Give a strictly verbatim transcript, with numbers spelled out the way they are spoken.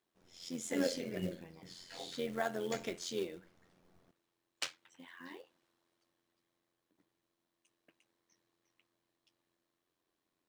She said she wouldn't finish. She'd rather look at you. Say hi.